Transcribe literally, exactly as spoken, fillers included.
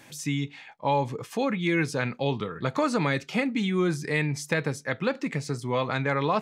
of four years and older. Lacosamide can be used in status epilepticus as well, and there are lots